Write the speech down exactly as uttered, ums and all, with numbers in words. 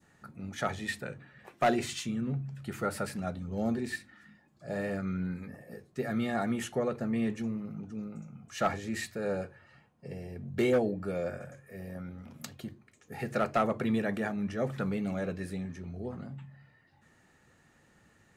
um chargista palestino que foi assassinado em Londres. É, a, minha, a minha escola também é de um, de um chargista é, belga é, que retratava a Primeira Guerra Mundial, que também não era desenho de humor, né?